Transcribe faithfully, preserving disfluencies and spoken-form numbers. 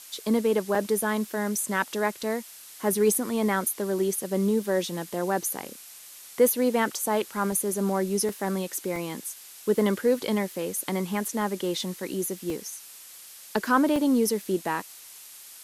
Innovative web design firm SnapDirector has recently announced the release of a new version of their website. This revamped site promises a more user-friendly experience, with an improved interface and enhanced navigation for ease of use. Accommodating user feedback,